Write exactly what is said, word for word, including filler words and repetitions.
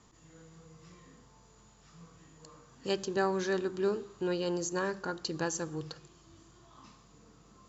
я тебя уже люблю но я не знаю как тебя зовут